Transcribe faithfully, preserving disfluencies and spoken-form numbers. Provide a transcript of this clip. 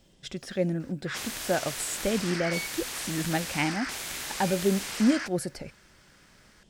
Unterstützerinnen und Unterstützer auf Steady. Leider gibt es dieses Mal keine. Aber wenn ihr große Töchter